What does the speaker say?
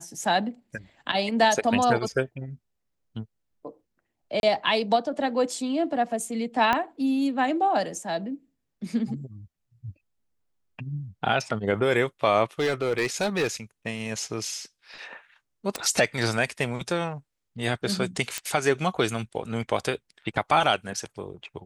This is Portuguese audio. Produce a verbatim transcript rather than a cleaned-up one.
sabe? Ainda Sequência toma, você tem. Hum. é, aí bota outra gotinha pra facilitar e vai embora, sabe? Hum. Ah, essa amiga, adorei o papo e adorei saber, assim, que tem essas outras técnicas, né? Que tem muita. E a pessoa Uhum. tem que fazer alguma coisa, não, po- não importa ficar parado, né? Você falou, tipo,